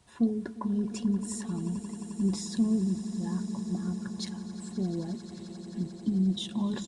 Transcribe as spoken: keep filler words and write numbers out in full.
Fold grating sound and saw the black mark forward an inch also.